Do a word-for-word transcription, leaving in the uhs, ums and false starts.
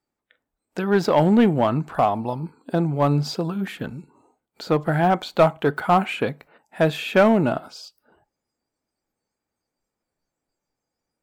There is only one problem and one solution. So perhaps Doctor Kaushik has shown us